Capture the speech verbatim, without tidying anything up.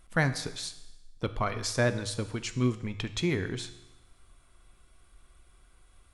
Francis, the pious sadness of which moved me to tears,